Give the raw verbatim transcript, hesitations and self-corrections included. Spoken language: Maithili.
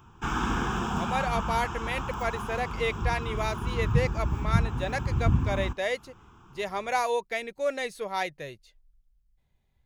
हमर अपार्टमेंट परिसरक एकटा निवासी एतेक अपमानजनक गप करैत अछि जे हमरा ओ कनिको नहि सोहाइत अछि।